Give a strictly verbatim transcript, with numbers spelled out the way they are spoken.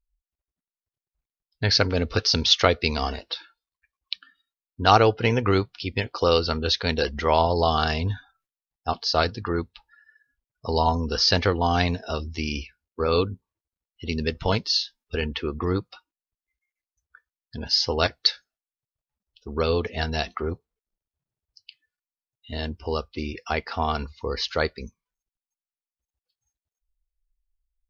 Next I'm going to put some striping on it. Not opening the group, keeping it closed, I'm just going to draw a line outside the group along the center line of the road, hitting the midpoints, put it into a group. I'm going to select the road and that group and pull up the icon for striping.